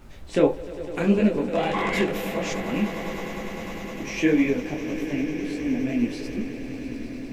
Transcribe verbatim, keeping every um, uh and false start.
So I'm going to go back to the first one to show you a couple of things in the menu system.